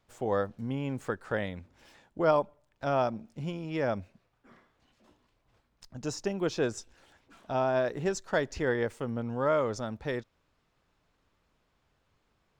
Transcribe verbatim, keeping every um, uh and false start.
for mean for Crane? Well, um, he um, distinguishes uh, his criteria from Monroe's on page